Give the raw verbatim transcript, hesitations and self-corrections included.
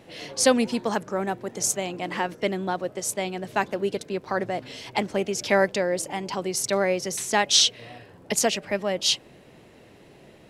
So many people have grown up with this thing and have been in love with this thing, and the fact that we get to be a part of it and play these characters and tell these stories is such, it's such a privilege.